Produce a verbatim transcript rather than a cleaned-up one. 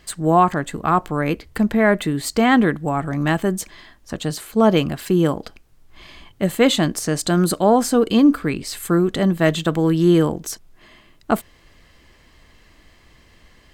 water to operate compared to standard watering methods, such as flooding a field. Efficient systems also increase fruit and vegetable yields.